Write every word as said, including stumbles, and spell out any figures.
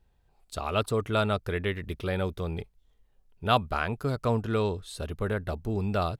చాలా చోట్ల నా క్రెడిట్ డిక్లైన్ అవుతోంది. నా బ్యాంకు ఎకౌంటులో సరిపడా డబ్బు ఉందా?